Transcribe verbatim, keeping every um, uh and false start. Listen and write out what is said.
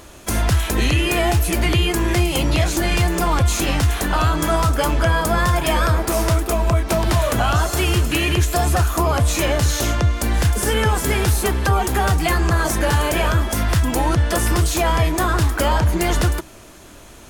И эти длинные нежные ночи о многом говорят. Давай, давай, давай. А ты бери, что захочешь. Звезды все только для нас горят, будто случайно, как между